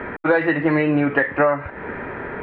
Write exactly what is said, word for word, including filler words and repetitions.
guys ये देखिए मेरी न्यू ट्रैक्टर